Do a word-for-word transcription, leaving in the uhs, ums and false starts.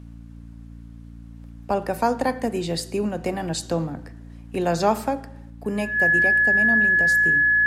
Pel que fa al tracte digestiu no tenen estómac i l'esòfag connecta directament amb l'intestí.